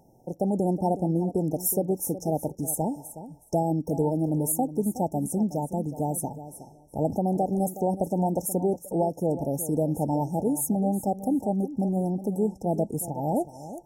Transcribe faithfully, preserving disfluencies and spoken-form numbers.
bertemu dengan para pemimpin tersebut secara terpisah, dan keduanya mendesak gencatan senjata di Gaza. Dalam komentarnya setelah pertemuan tersebut, Wakil Presiden Kamala Harris mengungkapkan komitmennya yang teguh terhadap Israel